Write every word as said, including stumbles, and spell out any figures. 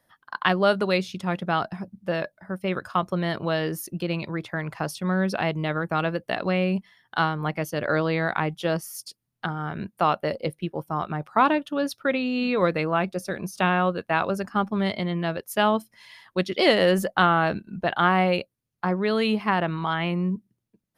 I love the way she talked about h the her favorite compliment was getting return customers. I had never thought of it that way. Um, like I said earlier, I just, um, thought that if people thought my product was pretty or they liked a certain style, that that was a compliment in and of itself, which it is, um, but I I really had a mind